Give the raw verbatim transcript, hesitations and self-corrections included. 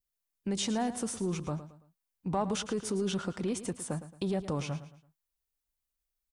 Начинается служба. Бабушка и Цулыжиха крестятся, и я тоже.